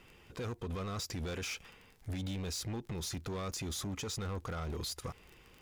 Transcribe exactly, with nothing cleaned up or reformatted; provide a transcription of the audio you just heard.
po dvanásteho verš vidíme smutnú situáciu súčasného kráľovstva.